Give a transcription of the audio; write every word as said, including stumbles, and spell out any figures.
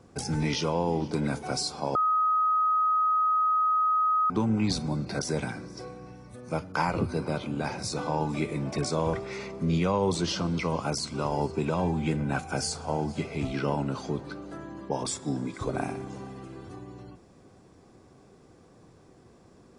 از نژاد نفسها مردم نیز منتظرند و غرق در لحظه های انتظار نیازشان را از لابلای نفسهای حیران خود بازگو می کنند.